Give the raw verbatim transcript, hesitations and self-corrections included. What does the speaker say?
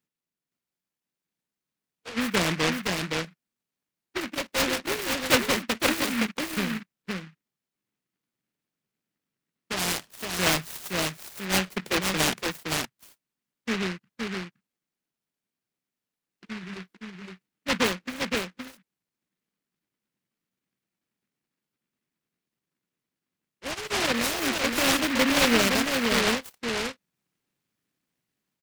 Gamble, gamble. Yes, yes. We like to push it up, push it up. Mhm, mhm, mhm, mhm. Oh, nice. Okay, I've been doing it.